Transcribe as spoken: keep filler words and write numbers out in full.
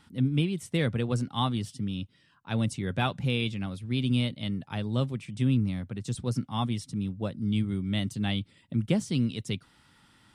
And maybe it's there, but it wasn't obvious to me. I went to your About page and I was reading it, and I love what you're doing there, but it just wasn't obvious to me what Nuru meant. And I am guessing it's a